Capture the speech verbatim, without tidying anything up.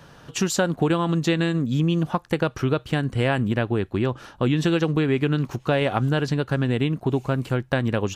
출산 고령화 문제는 이민 확대가 불가피한 대안이라고 했고요. 어, 윤석열 정부의 외교는 국가의 앞날을 생각하며 내린 고독한 결단이라고